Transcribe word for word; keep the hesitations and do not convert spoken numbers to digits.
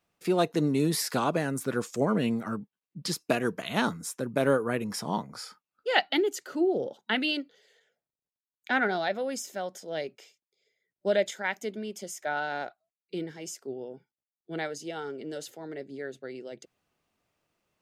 I feel like the new ska bands that are forming are just better bands. They're better at writing songs. Yeah, and it's cool. I mean, I don't know. I've always felt like what attracted me to ska in high school when I was young, in those formative years where you like